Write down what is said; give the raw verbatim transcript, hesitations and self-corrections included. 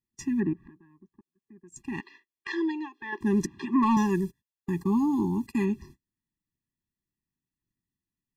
activity for them to see this cat coming up at them to give them a hug. Like, oh, okay.